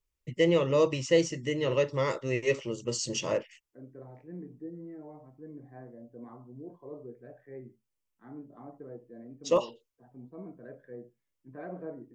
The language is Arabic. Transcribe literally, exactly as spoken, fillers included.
الدنيا ولا هو بيسايس الدنيا لغاية ما عقده يخلص، بس مش عارف. انت لا هتلم الدنيا ولا هتلم الحاجه، انت مع الجمهور خلاص بقيت لعيب خايف. عامل عملت بقيت يعني، انت ما صح. بقيت تحت مسمى انت لعيب خايف. انت لعيب غبي.